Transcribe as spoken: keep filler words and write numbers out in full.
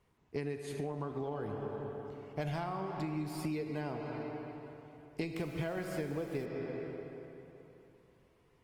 in its former glory? And how do you see it now? In comparison with it,